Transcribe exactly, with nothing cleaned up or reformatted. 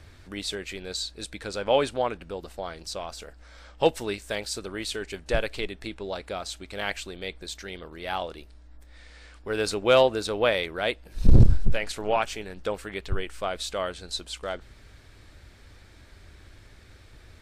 researching this is because I've always wanted to build a flying saucer. Hopefully, thanks to the research of dedicated people like us, we can actually make this dream a reality. Where there's a will, there's a way, right? Thanks for watching, and don't forget to rate five stars and subscribe.